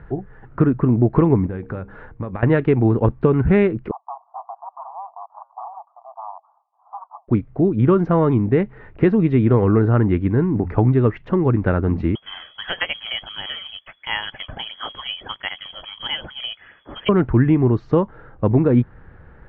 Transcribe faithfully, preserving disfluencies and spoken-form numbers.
그런 그런 뭐 그런 겁니다. 그러니까 만약에 뭐 어떤 회 있고 이런 상황인데 계속 이제 이런 언론에서 하는 얘기는 뭐 경제가 휘청거린다라든지 을 돌림으로써 뭔가 이